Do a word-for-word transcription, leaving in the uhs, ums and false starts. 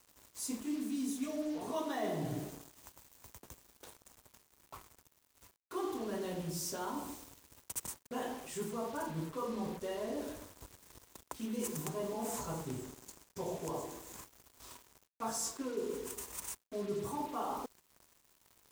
C'est une vision romaine. Quand on analyse ça, ben, je ne vois pas de commentaire qui m'ait vraiment frappé. Pourquoi ? Parce qu'on ne prend pas